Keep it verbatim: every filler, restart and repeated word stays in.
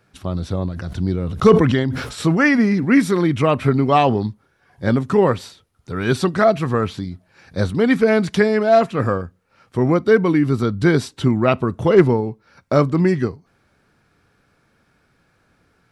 Fun as hell, and I got to meet her at a Clipper game. Saweetie recently dropped her new album, and of course, there is some controversy, as many fans came after her for what they believe is a diss to rapper Quavo of the Migos.